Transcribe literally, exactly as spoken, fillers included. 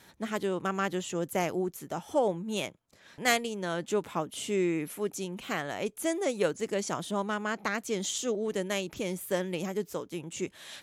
那他就妈妈就说在屋子的后面。奈丽呢就跑去附近看了，诶，真的有这个小时候妈妈搭建树屋的那一片森林，他就走进去，